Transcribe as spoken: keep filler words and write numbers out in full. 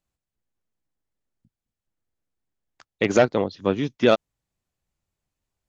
Exactement. Tu vas juste dire